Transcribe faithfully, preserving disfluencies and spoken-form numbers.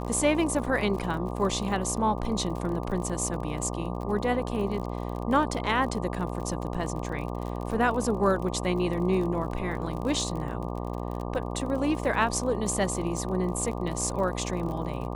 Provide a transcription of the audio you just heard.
The savings of her income, for she had a small pension from the Princess Sobieski, were dedicated not to add to the comforts of the peasantry, for that was a word which they neither knew nor apparently wished to know, but to relieve their absolute necessities when in sickness or extreme old age.